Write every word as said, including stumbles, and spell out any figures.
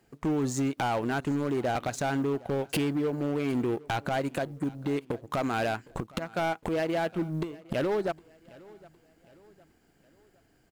tuuzi awo n'atunuulira akasanduuko k'ebyomuwendo akaali kajjudde okukamala ku ttaka kwe yali atudde. Yalowooza